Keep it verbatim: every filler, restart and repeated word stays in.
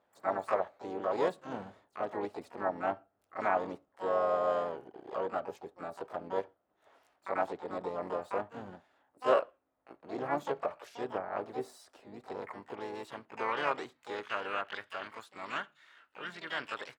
Han også har vært i Julius, mm. som er de to viktigste månedene. Han er i midt, uh, nærmere slutten av september. Så han har sikkert en idé om det også. Mm. Så vil han kjøpe aksjer i dag hvis Q tre kommer til å bli kjempedårlig, og det ikke klarer å være på rett av med kostnadene? Da vil han sikkert vente til